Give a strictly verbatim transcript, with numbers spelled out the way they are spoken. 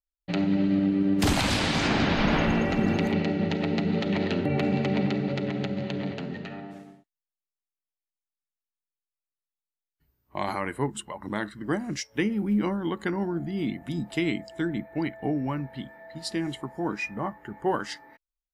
Uh, howdy folks, welcome back to the garage. Today we are looking over the V K thirty point oh one P. P stands for Porsche, Doctor Porsche.